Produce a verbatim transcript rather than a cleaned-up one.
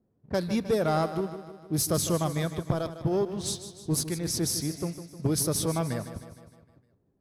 fica liberado o estacionamento para todos os que necessitam do estacionamento.